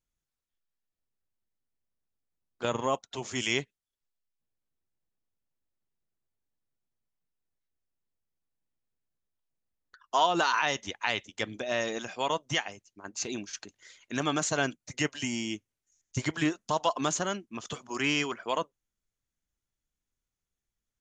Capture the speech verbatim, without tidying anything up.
جربته فيليه. اه لا، عادي عادي جنب آه، الحوارات دي عادي، ما عنديش اي مشكله. انما مثلا تجيب لي تجيب لي طبق مثلا مفتوح بوريه والحوارات.